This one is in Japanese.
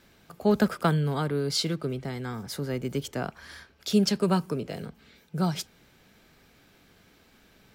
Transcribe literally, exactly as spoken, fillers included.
光沢感のあるシルクみたいな素材でできた巾着バッグみたいなが